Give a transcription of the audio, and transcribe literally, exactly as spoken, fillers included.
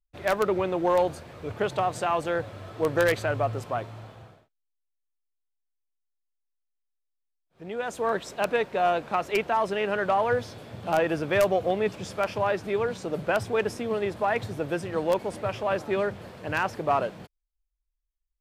Ever to win the Worlds with Christoph Sauser. We're very excited about this bike. The new S-Works Epic uh, costs eight thousand eight hundred dollars. Uh, it is available only through Specialized dealers, so the best way to see one of these bikes is to visit your local Specialized dealer and ask about it.